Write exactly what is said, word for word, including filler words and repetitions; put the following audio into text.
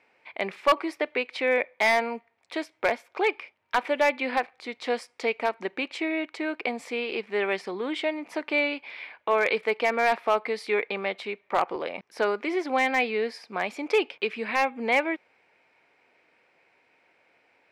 and focus the picture and just press click. After that, you have to just take out the picture you took and see if the resolution is okay or if the camera focuses your image properly. So this is when I use my Cintiq. If you have never